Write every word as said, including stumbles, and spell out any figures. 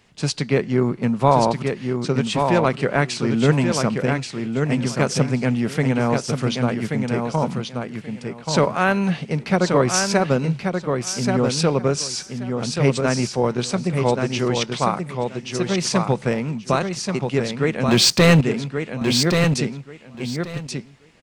just to get you involved, to get you so that involved, you feel like you're actually so learning something, like actually learning and you've something, got something under your fingernails the first night you can take home. The first night you can take home. So on in category so on, seven, in category seven, in your syllabus, in your on syllabus, page ninety-four, there's something called the Jewish clock. Called the Jewish it's a very simple clock. thing, but it gives great understanding, great understanding in your particular